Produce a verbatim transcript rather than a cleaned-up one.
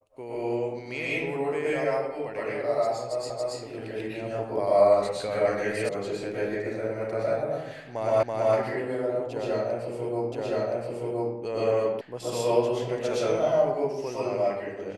आपको main road पे आपको पड़ेगा रास्ता लेकिन आपको पार्क गाड़ी सबसे पहले नजर में आता है मार्केट में अगर आप जाते हैं तो लोग जाते हैं तो लोग बस सौ सौ मीटर चलना है आपको फुल मार्केट